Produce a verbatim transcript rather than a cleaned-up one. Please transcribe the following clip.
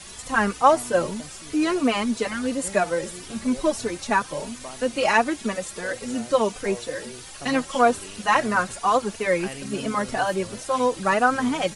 This time also, the young man generally discovers, in compulsory chapel, that the average minister is a dull preacher. And of course, that knocks all the theories of the immortality of the soul right on the head.